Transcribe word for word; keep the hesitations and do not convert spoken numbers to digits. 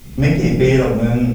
ไม่กี่ปีหรอกมึง